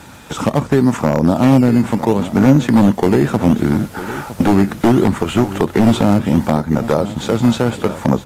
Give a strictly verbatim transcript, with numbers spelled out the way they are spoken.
Geachte mevrouw, naar aanleiding van correspondentie met een collega van u, doe ik u een verzoek tot inzage in pagina duizend zesenzestig van het